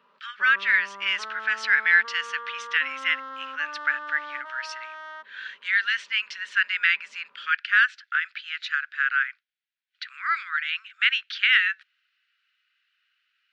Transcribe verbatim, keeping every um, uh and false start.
Paul Rogers is Professor Emeritus of Peace Studies at England's Bradford University. You're listening to the Sunday Magazine podcast. I'm Pia Chattopadhyay. Tomorrow morning, many kids